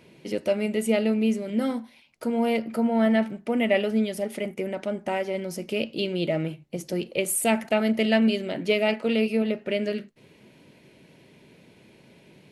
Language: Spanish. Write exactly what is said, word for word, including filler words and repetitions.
Yo también decía lo mismo, no, ¿cómo, e- cómo van a poner a los niños al frente de una pantalla, no sé qué? Y mírame, estoy exactamente en la misma. Llega al colegio, le prendo el